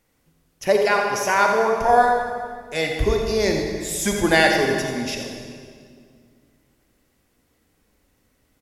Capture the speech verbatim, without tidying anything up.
Take out the cyborg part and put in Supernatural, the T V show.